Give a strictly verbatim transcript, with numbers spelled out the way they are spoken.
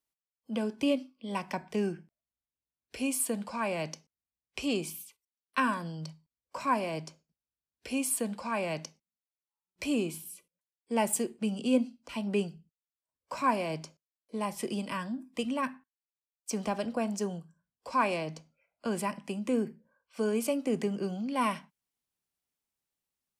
Đầu tiên là cặp từ peace and quiet, peace and quiet, peace and quiet. Peace là sự bình yên, thanh bình. Quiet là sự yên ắng, tĩnh lặng. Chúng ta vẫn quen dùng quiet ở dạng tính từ với danh từ tương ứng là